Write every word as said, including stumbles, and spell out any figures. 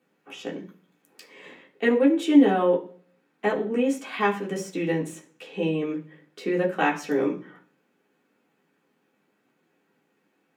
option. And wouldn't you know, at least half of the students came to the classroom